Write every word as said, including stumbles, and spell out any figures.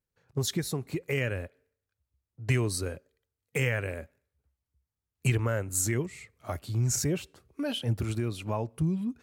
Não se esqueçam que Hera, deusa, era irmã de Zeus. Há aqui incesto, mas entre os deuses vale tudo.